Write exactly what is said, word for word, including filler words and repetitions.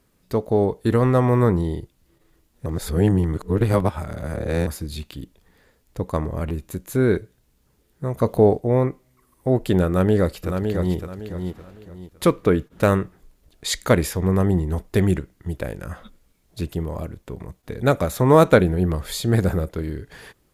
とこういろんなものにそういう意味もこれやばいす時期とかもありつつ、なんかこう大きな波が来た時にちょっと一旦しっかりその波に乗ってみるみたいな時期もあると思って、なんかそのあたりの今節目だなという